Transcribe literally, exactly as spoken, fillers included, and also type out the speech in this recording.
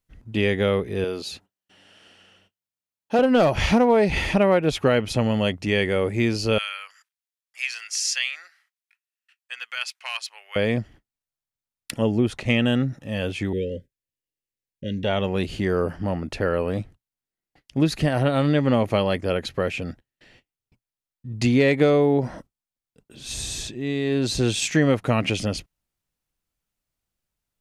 Diego is, I don't know, how do I how do I describe someone like Diego? He's uh he's insane in the best possible way. A loose cannon, as you will undoubtedly hear momentarily. Loose cannon, I don't even know if I like that expression. Diego is a stream of consciousness